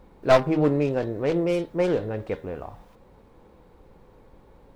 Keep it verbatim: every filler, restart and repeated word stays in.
แล้วพี่วุ้นมีเงินไม่ไม่ไม่เหลือเงินเก็บเลยเหรอ